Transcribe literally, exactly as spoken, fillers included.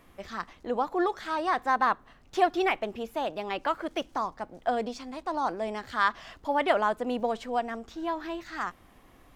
ค่ะหรือว่าคุณลูกค้าอยากจะแบบเที่ยวที่ไหนเป็นพิเศษยังไงก็คือติดต่อกับเออดิฉันได้ตลอดเลยนะคะเพราะว่าเดี๋ยวเราจะมีโบรชัวร์นำเที่ยวให้ค่ะ